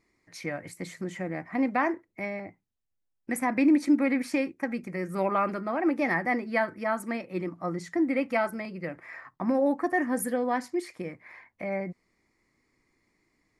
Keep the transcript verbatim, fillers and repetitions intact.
açıyor. İşte şunu şöyle yap. Hani ben e, mesela benim için böyle bir şey tabii ki de zorlandığımda var ama genelde hani ya- yazmaya elim alışkın. Direkt yazmaya gidiyorum. Ama o o kadar hazıra ulaşmış ki. e,